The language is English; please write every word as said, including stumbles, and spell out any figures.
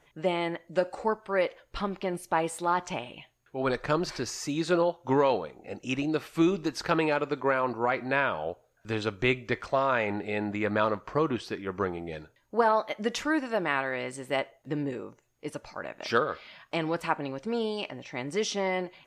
than the corporate pumpkin spice latte. Well, when it comes to seasonal growing and eating the food that's coming out of the ground right now, there's a big decline in the amount of produce that you're bringing in. Well, the truth of the matter is, is that the move is a part of it. Sure. And what's happening with me and the transition